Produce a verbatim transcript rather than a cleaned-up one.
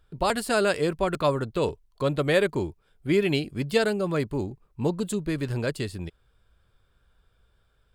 పాఠశాల ఏర్పాటు కావడంతో కొంతమేరకు వీరిని విద్యారంగం వైపు మొగ్గు చూపే విధంగా చేసింది.